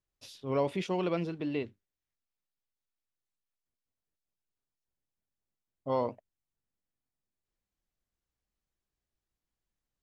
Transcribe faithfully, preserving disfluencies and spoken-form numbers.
بس ولو في شغل بنزل بالليل. اه.